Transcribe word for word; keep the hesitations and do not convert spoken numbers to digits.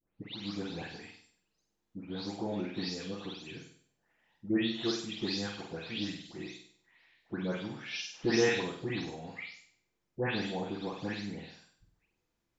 Écoute, vous êtes lassé. Nous vous invoquons le Seigneur notre Dieu. Béni sois-tu, Seigneur, pour ta fidélité. Que ma bouche célèbre tes louanges. Permets-moi de voir ta lumière.